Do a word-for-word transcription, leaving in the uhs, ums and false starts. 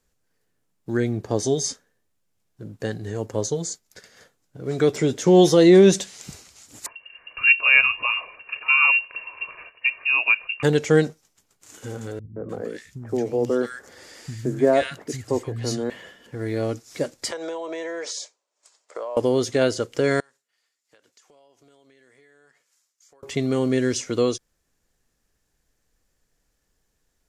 ring puzzles, the bent nail puzzles. We can go through the tools I used. Penetrant, uh, my tool holder. We've got focus on there. There we go. Got ten millimeters for all those guys up there. Got a twelve millimeter here. fourteen millimeters for those.